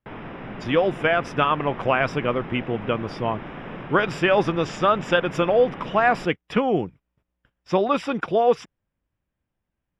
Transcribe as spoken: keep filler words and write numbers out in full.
It's the old Fats Domino classic. Other people have done the song. Red Sails in the Sunset. It's an old classic tune. So listen close.